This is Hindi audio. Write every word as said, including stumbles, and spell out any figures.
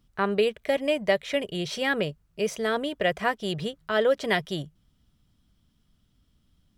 अम्बेडकर ने दक्षिण एशिया में इस्लामी प्रथा की भी आलोचना की।